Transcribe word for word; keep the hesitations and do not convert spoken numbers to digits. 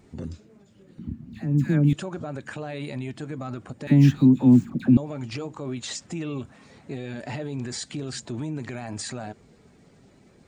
And um, you talk about the clay and you talk about the potential of Novak Djokovic still uh, having the skills to win the Grand Slam.